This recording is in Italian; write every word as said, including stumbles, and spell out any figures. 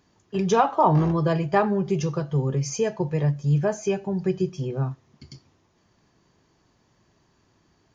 Il gioco ha una modalità multigiocatore, sia cooperativa sia competitiva.